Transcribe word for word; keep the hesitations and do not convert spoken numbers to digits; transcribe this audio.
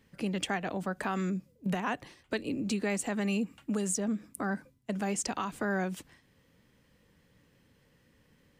working to try to overcome that. But do you guys have any wisdom or advice to offer of